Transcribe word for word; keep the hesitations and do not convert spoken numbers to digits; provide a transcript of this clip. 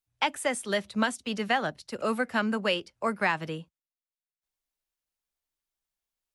excess lift must be developed to overcome the weight or gravity.